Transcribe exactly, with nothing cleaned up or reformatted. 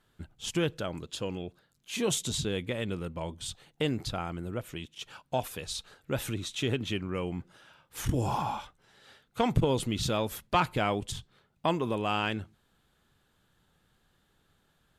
straight down the tunnel, just to say get into the bogs in time in the referee's office, referee's changing room. Whoa. Compose myself, back out, onto the line.